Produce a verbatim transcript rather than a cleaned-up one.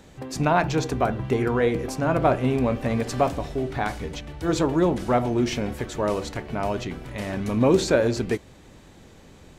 It's not just about data rate, it's not about any one thing, it's about the whole package. There's a real revolution in fixed wireless technology, and Mimosa is a big